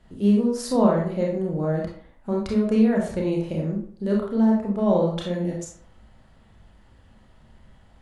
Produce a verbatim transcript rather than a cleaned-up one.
The eagle soared heavenward until the earth beneath him looked like a ball turned its